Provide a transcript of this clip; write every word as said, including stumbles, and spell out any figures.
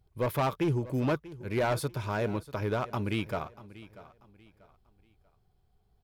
وفاقی حکومت ریاست ہائے متحدہ امریکا